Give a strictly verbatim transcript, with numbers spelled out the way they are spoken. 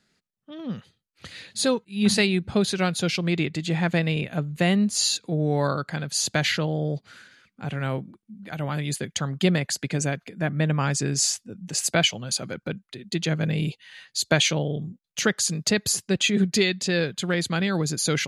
Hmm. So you say you posted on social media. Did you have any events or kind of special, I don't know, I don't want to use the term gimmicks because that that minimizes the, the specialness of it, but did you have any special tricks and tips that you did to to raise money, or was it social